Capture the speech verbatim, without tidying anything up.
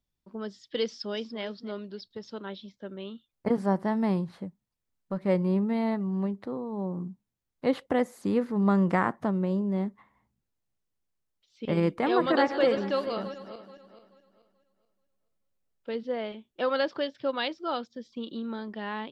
algumas expressões, né? Os nomes dos personagens também. Exatamente. Porque anime é muito expressivo, mangá também, né? É, Sim, tem é uma uma das coisas que eu característica. gosto. Pois é, é uma das coisas que eu mais gosto, assim, em mangá